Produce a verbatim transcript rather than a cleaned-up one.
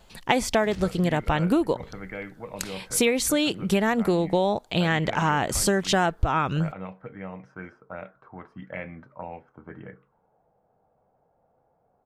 I started looking it up on Google. Seriously, get on Google and uh, search up... Um, and I'll put the answers uh, towards the end of the video.